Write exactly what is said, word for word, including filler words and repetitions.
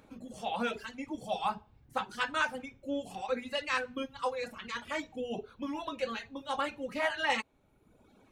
กูขอเถอะครั้งนี้กูขอสำคัญมากครั้งนี้กูขอไปพรีเซนต์งานมึงเอาเอกสารงานให้กูมึงรู้ว่ามึงเก่งอะไรมึงเอามาให้กูแค่นั้นแหละ